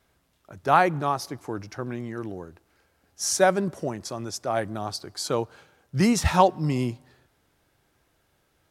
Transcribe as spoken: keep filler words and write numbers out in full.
A diagnostic for determining your Lord. Seven points on this diagnostic. So these help me